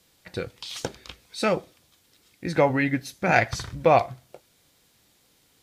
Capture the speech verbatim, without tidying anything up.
So, he's got really good specs, but